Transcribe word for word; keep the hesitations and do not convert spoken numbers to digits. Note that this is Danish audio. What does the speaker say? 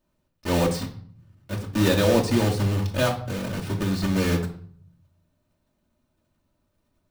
Det er over ti. Altså, ja, det er over ti år siden nu. Ja. Øh, I forbindelse med